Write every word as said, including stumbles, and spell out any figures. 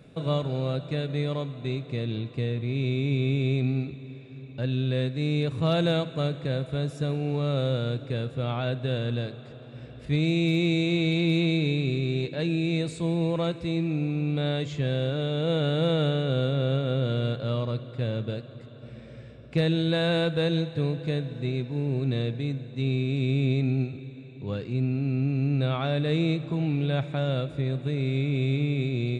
غرك بربك الكريم الذي خلقك فسواك فعدلك في أي صورة ما شاء ركبك كلا بل تكذبون بالدين وإن عليكم لحافظين